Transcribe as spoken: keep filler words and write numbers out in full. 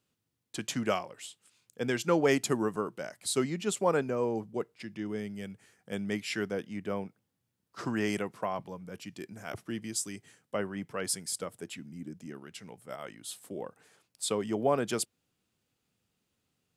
to two dollars. And there's no way to revert back. So you just want to know what you're doing and, and make sure that you don't create a problem that you didn't have previously by repricing stuff that you needed the original values for. So you'll want to just